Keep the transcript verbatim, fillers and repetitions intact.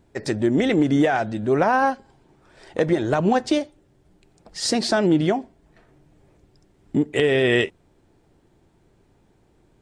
était de mille milliards de dollars, eh bien, la moitié, cinq cents millions, euh,